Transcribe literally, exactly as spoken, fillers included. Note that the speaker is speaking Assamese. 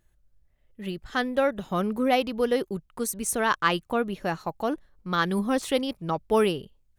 ৰিফাণ্ডৰ ধন ঘূৰাই দিবলৈ উৎকোচ বিচৰা আয়কৰ বিষয়াসকল মানুহৰ শ্ৰেণীত নপৰেই।